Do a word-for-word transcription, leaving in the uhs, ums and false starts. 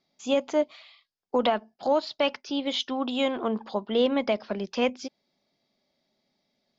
qualifizierte oder prospektive Studien und Probleme der Qualitätssicherung